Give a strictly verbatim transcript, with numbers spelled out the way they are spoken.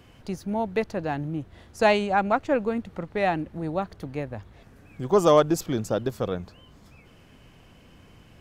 It is more better than me. So I am actually going to prepare and we work together. Because our disciplines are different.